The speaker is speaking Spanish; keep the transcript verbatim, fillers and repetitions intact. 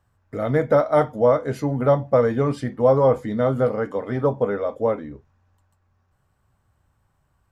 Planeta Aqua es un gran pabellón situado al final del recorrido por el acuario.